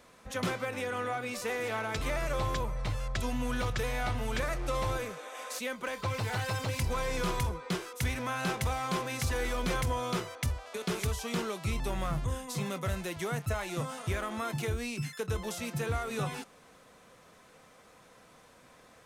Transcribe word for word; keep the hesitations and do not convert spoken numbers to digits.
Yo me perdieron, lo avisé y ahora quiero tu muslo de amuleto y siempre colgada en mi cuello, firmada bajo mi sello, mi amor. Yo, yo soy un loquito más, si me prendes yo estallo. Y ahora más que vi que te pusiste labio.